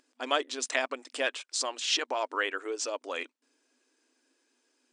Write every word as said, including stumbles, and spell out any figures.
I might just happen to catch some ship operator who is up late.